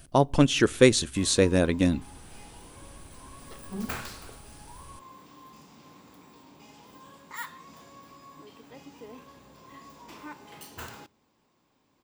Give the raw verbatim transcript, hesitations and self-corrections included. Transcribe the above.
I'll punch your face if you say that again.